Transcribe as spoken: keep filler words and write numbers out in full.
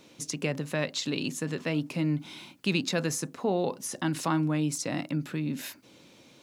together virtually so that they can give each other support and find ways to improve.